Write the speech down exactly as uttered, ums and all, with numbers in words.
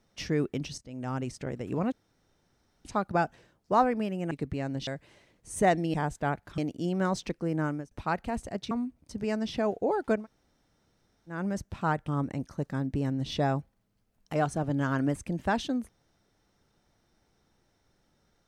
true, interesting, naughty story that you want to talk about while we're meeting, and you could be on the show, send me cast dot com an email, strictly anonymous podcast at gmail to be on the show, or go to my anonymous pod dot com and click on be on the show. I also have anonymous confessions